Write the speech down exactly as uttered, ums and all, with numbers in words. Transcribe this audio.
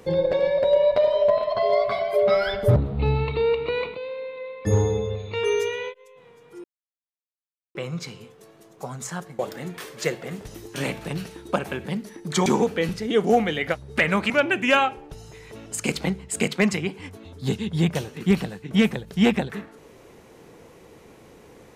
Pen चाहिए? कौन सा pen? Ball pen, gel pen, red pen, purple pen, जो जो पेन चाहिए वो मिलेगा। पेनों की मैंने दिया। स्केच पेन, स्केच पेन चाहिए? ये ये कलर, ये कलर, ये कलर, ये कलर।